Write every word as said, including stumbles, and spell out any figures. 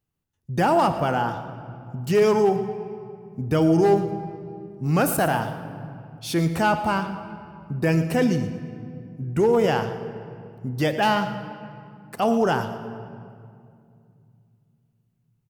dawa fara, gero, dauro, masara, shinkafa, dankali, doya, gyaɗa, ƙaura.